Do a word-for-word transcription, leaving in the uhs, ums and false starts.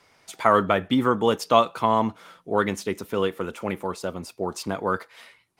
powered by beaver blitz dot com, Oregon State's affiliate for the twenty-four seven Sports Network.